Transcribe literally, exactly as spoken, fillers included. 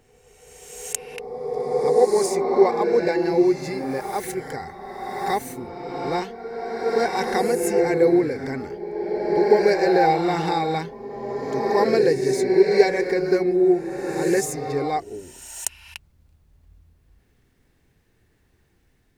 Habɔbɔ si kpɔa abɔdanyawo dzi le Afrika, CAF la ƒe akameti aɖewo le Ghana. Togbɔ be ele alea hã la, dukɔa mele dzesi gobii aɖeke dem wo ale si dze la o.